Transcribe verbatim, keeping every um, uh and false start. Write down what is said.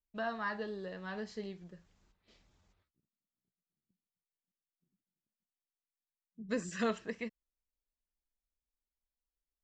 بقى ما عدا ال- ما عدا الشريف ده. بالظبط كده.